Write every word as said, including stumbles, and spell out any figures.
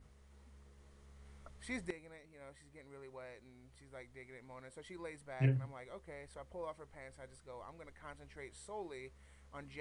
she's digging it. You know, she's getting really wet, and she's like digging it, moaning. So she lays back, yeah. and I'm like, okay. So I pull off her pants. I just go, I'm gonna concentrate solely on